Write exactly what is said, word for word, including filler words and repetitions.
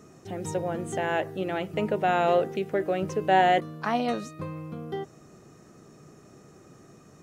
Times the ones that, you know, I think about before going to bed. I have